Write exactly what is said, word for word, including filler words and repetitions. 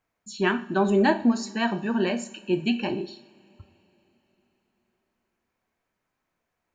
tient dans une atmosphère burlesque et décalée.